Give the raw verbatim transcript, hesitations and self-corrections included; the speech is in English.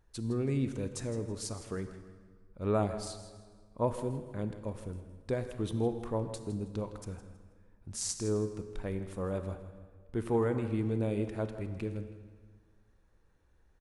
to relieve their terrible suffering. Alas, often and often, death was more prompt than the doctor, and stilled the pain forever, before any human aid had been given.